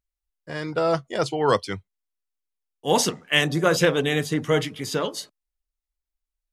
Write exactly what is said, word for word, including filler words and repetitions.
And uh, yeah, that's what we're up to. Awesome. And do you guys have an N F T project yourselves?